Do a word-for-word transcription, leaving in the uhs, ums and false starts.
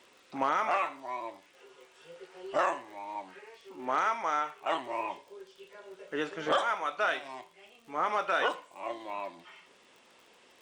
Мама. Мама. Пойди скажи, мама, дай. Мама, дай.